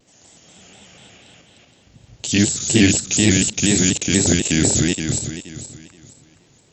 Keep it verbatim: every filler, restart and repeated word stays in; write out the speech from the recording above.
Кис, кис, кис, кис, кис, кис, кис.